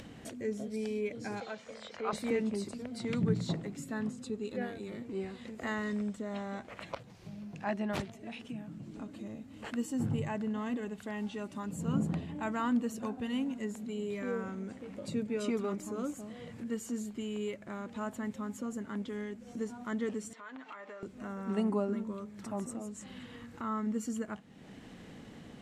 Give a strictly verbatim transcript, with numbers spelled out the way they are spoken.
is the uh, Eustachian tube, which extends to the inner ear. Yeah. And uh, adenoid. Okay. This is the adenoid or the pharyngeal tonsils. Around this opening is the um, tubular tonsils. Tonsil. This is the uh, palatine tonsils, and under this under this tongue are the uh, lingual, lingual tonsils. tonsils. Um, this is the